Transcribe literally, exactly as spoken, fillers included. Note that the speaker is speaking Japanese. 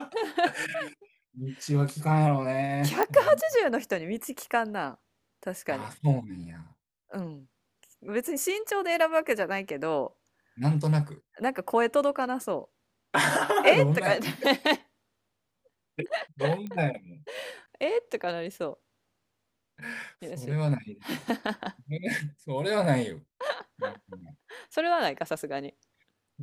道は聞かんやろうね。ひゃくはちじゅうの人に道聞かんな。確かに。あ、そうなんや。うん。別に身長で選ぶわけじゃないけど、なんとなく。なんか声届かなそう。えとか言ってどんなやもん。えとかなりそう。それはない。それはないよ。それはないか、さすがに。